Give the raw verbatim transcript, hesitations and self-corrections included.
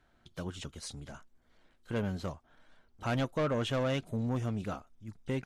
있다고 지적했습니다. 그러면서 반역과 러시아와의 공모 혐의가 육백